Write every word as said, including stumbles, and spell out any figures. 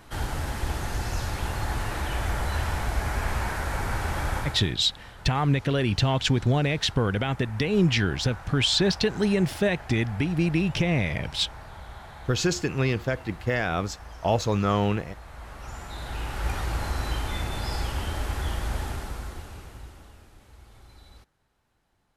Tom Nicoletti talks with one expert about the dangers of persistently infected B V D calves. Persistently infected calves, also known